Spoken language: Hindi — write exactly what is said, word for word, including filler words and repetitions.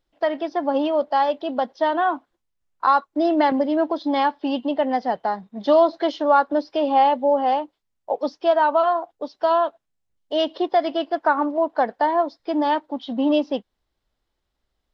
तरीके से वही होता है कि बच्चा ना अपनी मेमोरी में कुछ नया फीड नहीं करना चाहता। जो उसके शुरुआत में उसके है वो है, और उसके अलावा उसका एक ही तरीके का काम वो करता है, उसके नया कुछ भी नहीं सीखता।